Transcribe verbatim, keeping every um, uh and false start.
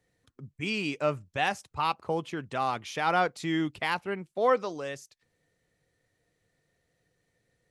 B of best pop culture dog. Shout out to Catherine for the list.